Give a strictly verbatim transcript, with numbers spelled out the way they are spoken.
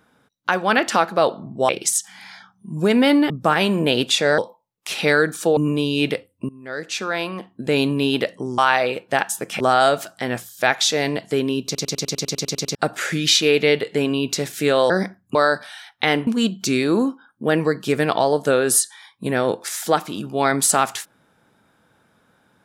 I want to talk about why. Women by nature cared for need nurturing. They need lie. That's the love and affection. They need to appreciated. They need to feel more. And we do when we're given all of those, you know, fluffy, warm, soft